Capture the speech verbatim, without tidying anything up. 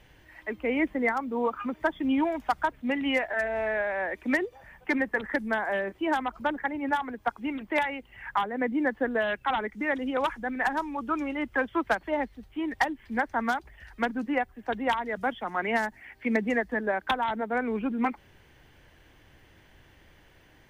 الكياس اللي عنده خمسطاش يوم فقط ملي آه كمل كملت الخدمه آه فيها. ما قبل خليني نعمل التقديم نتاعي على مدينه القلعه الكبيره اللي هي واحده من اهم مدن ولايه سوسه، فيها ستين ألف نسمه، مردوديه اقتصاديه عاليه برشا معناها في مدينه القلعه نظرا لوجود المنطقه